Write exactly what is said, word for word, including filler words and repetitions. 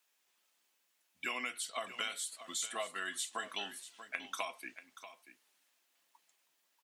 Donuts are best with strawberries sprinkled and coffee.